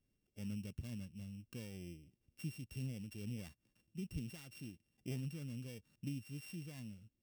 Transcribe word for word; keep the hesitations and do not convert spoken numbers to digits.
我们的朋友们能够继续听我们节目啊，你挺下去，我们就能够理直气壮